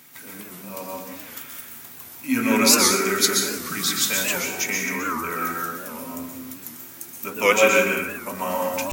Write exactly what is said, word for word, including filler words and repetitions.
And, um, you'll notice that there's a pretty substantial change order there. Um, the budgeted amount